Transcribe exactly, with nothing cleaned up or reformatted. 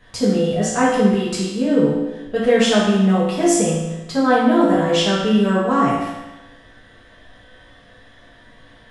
to me as I can be to you, but there shall be no kissing till I know that I shall be your wife.